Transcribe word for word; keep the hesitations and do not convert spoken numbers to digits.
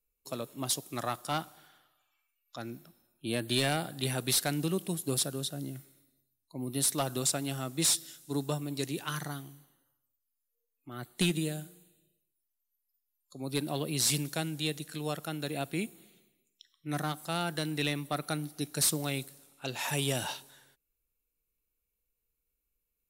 kalau masuk neraka kan ya dia dihabiskan dulu tuh dosa-dosanya. Kemudian setelah dosanya habis berubah menjadi arang. Mati dia. Kemudian Allah izinkan dia dikeluarkan dari api neraka dan dilemparkan ke sungai Al-Hayah.